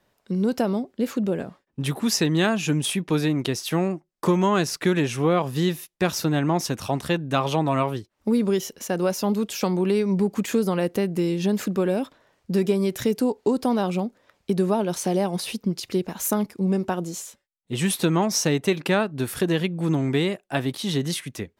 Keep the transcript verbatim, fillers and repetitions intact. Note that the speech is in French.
notamment les footballeurs. Du coup, Sémia, je me suis posé une question. Comment est-ce que les joueurs vivent personnellement cette rentrée d'argent dans leur vie ? Oui, Brice, ça doit sans doute chambouler beaucoup de choses dans la tête des jeunes footballeurs, de gagner très tôt autant d'argent et de voir leur salaire ensuite multiplié par cinq ou même par dix. Et justement, ça a été le cas de Frédéric Gounombe, avec qui j'ai discuté.